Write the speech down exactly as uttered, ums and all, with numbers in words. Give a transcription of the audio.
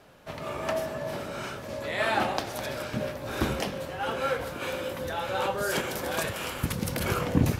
Ja, Albert. Ja, Albert.